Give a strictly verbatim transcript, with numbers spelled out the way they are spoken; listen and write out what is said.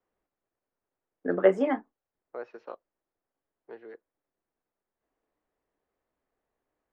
Le Brésil? Ouais, c'est ça. Bien joué.